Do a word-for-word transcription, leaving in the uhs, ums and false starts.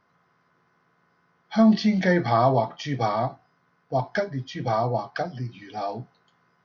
香煎雞扒或豬扒或吉列豬扒或吉列魚柳